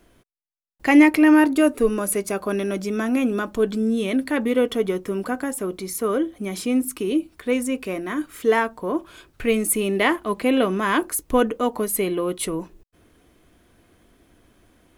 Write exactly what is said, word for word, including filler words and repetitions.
Kanyakla mar jothum osechako neno ji mang'eny ma pod nyien kabiro to jothum kaka Sauti Sol, Nyashinski, Crazy Kena, Flacco, Prince Indah, Okello Max pod okoselocho.